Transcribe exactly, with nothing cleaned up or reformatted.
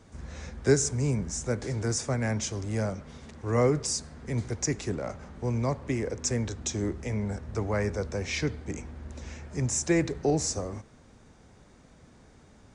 This means that in this financial year, roads in particular will not be attended to in the way that they should be. Instead, also,